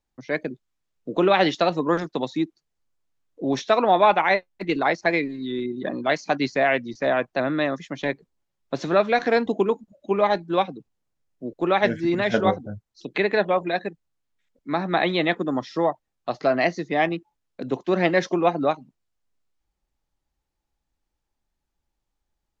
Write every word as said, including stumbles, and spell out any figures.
مشاكل، وكل واحد يشتغل في بروجكت بسيط، واشتغلوا مع بعض عادي. اللي عايز حاجه ي- يعني اللي عايز حد يساعد يساعد، تمام، ما فيش مشاكل. بس في الاول وفي الاخر انتوا كلكم كل واحد لوحده، وكل هي واحد فكره يناقش حلوه لوحده. فعلا. بس كده كده في الاول وفي الاخر، مهما ايا يكن المشروع، اصل انا اسف يعني، الدكتور هيناقش كل واحد لوحده.